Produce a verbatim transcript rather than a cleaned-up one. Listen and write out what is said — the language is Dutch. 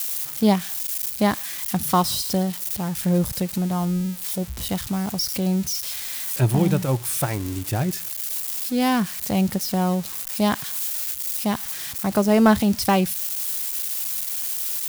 Ja, ja. En vasten, daar verheugde ik me dan op, zeg maar, als kind. En vond je dat ook fijn, die tijd? Ja, ik denk het wel. Ja, ja. Maar ik had helemaal geen twijfel.